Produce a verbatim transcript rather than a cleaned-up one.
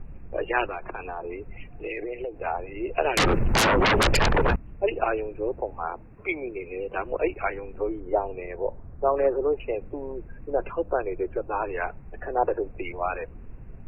ရတာခန္ဓာတွေလေပင်လှုပ်တာတွေအဲ့ဒါတွေအဲ့ဒီအာယုံကြောပုံမှာပြီးမိနေတယ်ဒါမှမဟုတ်အဲ့ဒီအာယုံကြောကြီးရောင်နေပေါ့ရောင်နေဆိုလို့ရှိရင်သူကထောက်ပံ့နေတဲ့ကြွသားတွေကခန္ဓာတစ်ခုတည်သွားတယ်